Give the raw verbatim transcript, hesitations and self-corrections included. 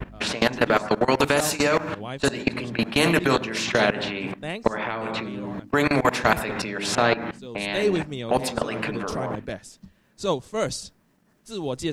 understand about the world of S E O so that you can begin to build your strategy for how to bring more traffic to your site and ultimately convert. So first, 自我介